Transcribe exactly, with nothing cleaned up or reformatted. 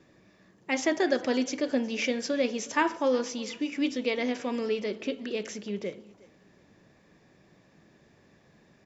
I cited the political conditions so that his tough policies which we together have formulated could be executed